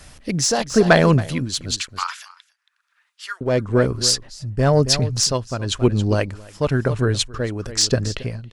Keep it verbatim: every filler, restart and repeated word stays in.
Exactly my own views, Mister Moffat. Here Wag rose, balancing himself on his wooden leg, fluttered over his prey with extended hand.